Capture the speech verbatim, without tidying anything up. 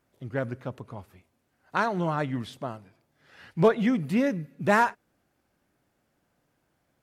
and grabbed a cup of coffee. I don't know how you responded, but you did that